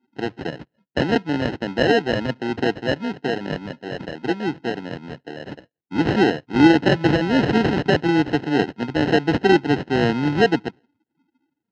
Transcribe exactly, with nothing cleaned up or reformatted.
Процесс. Одна борода, она получает в одну сторону, одна борода, в другую сторону, одна борода. И все. И это одновременно скатывается вверх. Ну, потому что быстрее просто не едет.